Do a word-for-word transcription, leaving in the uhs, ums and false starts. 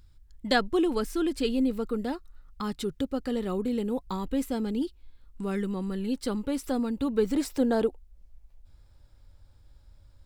డబ్బులు వసూలు చెయ్యనివ్వకుండా ఆ చుట్టుపక్కల రౌడీలను ఆపేసామని వాళ్ళు మమ్మల్ని చంపేస్తామంటూ బెదిరిస్తున్నారు.